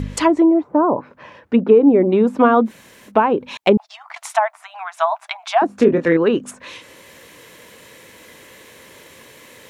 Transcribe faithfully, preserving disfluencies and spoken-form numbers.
Advertising yourself. Begin your new Smile Bite, and you could start seeing results in just two to three weeks.